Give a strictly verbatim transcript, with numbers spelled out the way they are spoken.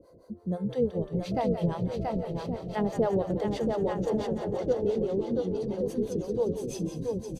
能对我们善良，善良，那在我们的生活中特别留意从自己做起。